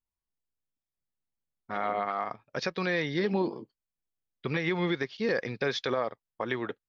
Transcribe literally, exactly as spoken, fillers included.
हाँ, अच्छा तूने ये मू तुमने ये मूवी देखी है इंटरस्टेलर, हॉलीवुड?